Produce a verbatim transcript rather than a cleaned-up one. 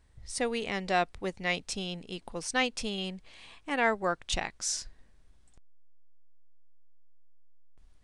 So we end up with nineteen equals nineteen, and our work checks.